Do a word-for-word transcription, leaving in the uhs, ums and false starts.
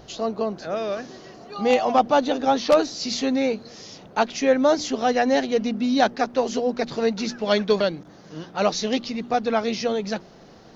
Tu te rends compte? Ah ouais. Mais on va pas dire grand-chose si ce n'est... Actuellement, sur Ryanair, il y a des billets à quatorze euros quatre-vingt-dix pour Eindhoven. Mmh. Alors c'est vrai qu'il n'est pas de la région exacte.